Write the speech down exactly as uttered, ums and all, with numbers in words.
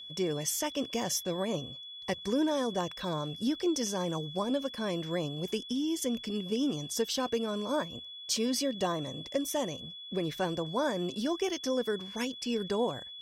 do is second-guess the ring. At Blue Nile dot com, you can design a one-of-a-kind ring with the ease and convenience of shopping online. Choose your diamond and setting. When you find the one, you'll get it delivered right to your door.